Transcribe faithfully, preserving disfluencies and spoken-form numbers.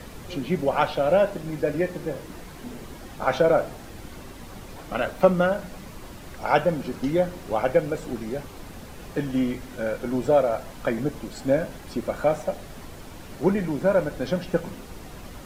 باش نجيبوا عشرات الميداليات الذهبية، عشرات. معناها فما عدم جدية وعدم مسؤولية اللي الوزارة قيمته سنة بصفة خاصة، واللي الوزارة ما تنجمش تقبل.